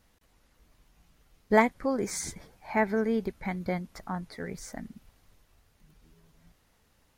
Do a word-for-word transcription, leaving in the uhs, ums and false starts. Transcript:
Blackpool is heavily dependent on tourism.